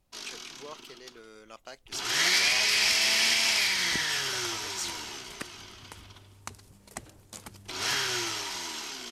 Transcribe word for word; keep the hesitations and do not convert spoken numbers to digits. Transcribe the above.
Tu as pu voir quel est l'impact de cette